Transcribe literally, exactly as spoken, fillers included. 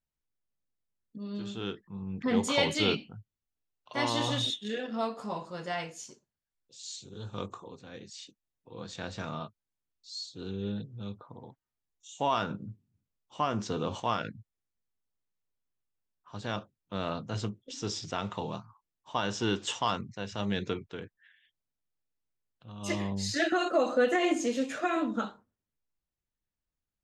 就嗯，是嗯很有口字接近，但是是啊，实和口合在一起。实和口在一起。我想想啊，实和口患患者的患，好像呃，但是是十张口啊，患是串在上面，对不对？这嗯，实和口合在一起是串吗？